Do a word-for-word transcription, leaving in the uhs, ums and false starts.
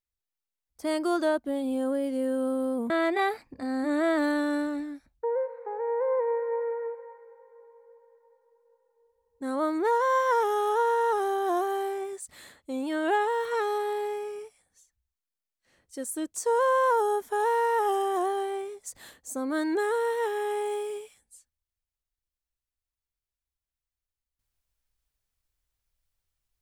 Tangled up in here with you. Na, na, na. Now I'm lost in your eyes. Just the two of us. Summer nights.